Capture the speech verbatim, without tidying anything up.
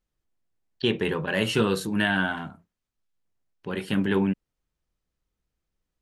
¿Qué? Pero para ellos una, por ejemplo, un...